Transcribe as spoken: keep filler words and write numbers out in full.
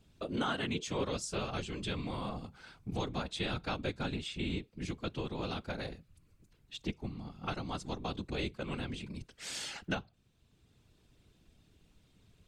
N-are nicio rost să ajungem uh, vorba aceea ca Becali și jucătorul ăla care, știi cum a rămas vorba după ei, că nu ne-am jignit. Da.